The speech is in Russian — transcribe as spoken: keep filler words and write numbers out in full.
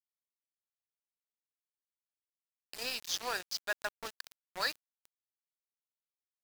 Эй, Джой, у тебя такой кривой.